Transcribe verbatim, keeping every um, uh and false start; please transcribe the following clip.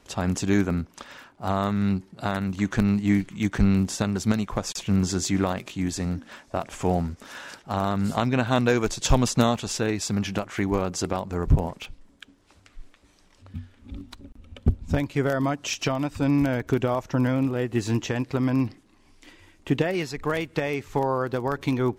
time to do them. Um, and you can you you can send as many questions as you like using that form. Um, I'm going to hand over to Thomas now to say some introductory words about the report. Thank you very much, Jonathan. Uh, good afternoon, ladies and gentlemen. Today is a great day for the Working Group